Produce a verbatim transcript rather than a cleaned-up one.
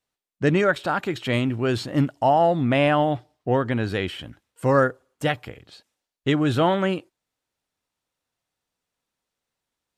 The New York Stock Exchange was an all-male organization for decades. It was only